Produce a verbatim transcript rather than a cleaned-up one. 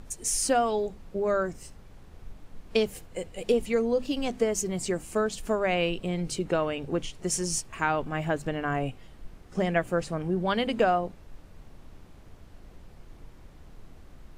so worth, if if you're looking at this and it's your first foray into going, which this is how my husband and I planned our first one. We wanted to go